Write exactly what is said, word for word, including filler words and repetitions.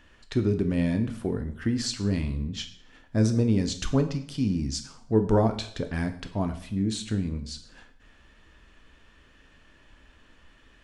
To the demand for increased range, as many as twenty keys were brought to act on a few strings.